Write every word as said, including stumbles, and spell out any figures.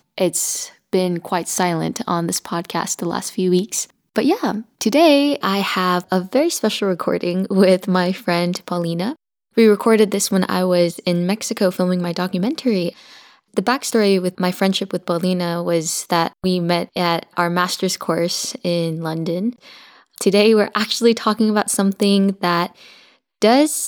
It's been quite silent on this podcast the last few weeks. But yeah, today I have a very special recording with my friend Paulina. We recorded this when I was in Mexico filming my documentary. The backstory with my friendship with Paulina was that we met at our master's course in London. Today we're actually talking about something that does